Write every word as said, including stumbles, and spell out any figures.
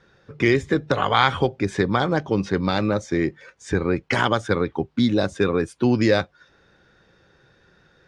que este trabajo que semana con semana se, se recaba, se recopila, se reestudia,